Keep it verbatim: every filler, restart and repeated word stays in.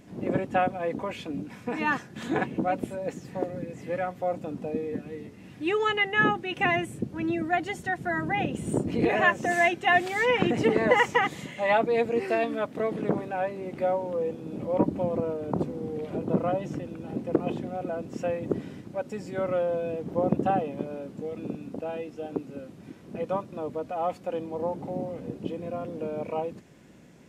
every time I question. Yeah. But uh, it's, for, it's very important. I, I You want to know because when you register for a race, yes. you have to write down your age. Yes. I have every time a problem when I go in Europe or uh, to the race in international and say, what is your uh, born time, uh, born days, and uh, I don't know. But after in Morocco, in general, uh, right.